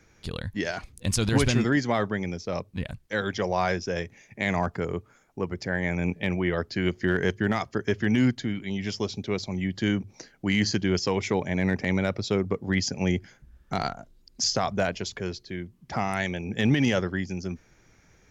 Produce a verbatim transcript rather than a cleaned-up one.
killer. Yeah. And so there's Which been the reason why we're bringing this up. Yeah. Eric July is a anarcho libertarian, and, and we are too. If you're if you're not if you're new to and you just listen to us on YouTube, we used to do a social and entertainment episode, but recently uh, stopped that just because to time and, and many other reasons. And